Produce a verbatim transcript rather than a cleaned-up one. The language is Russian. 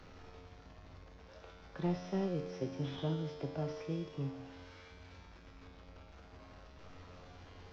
Красавица держалась до последнего.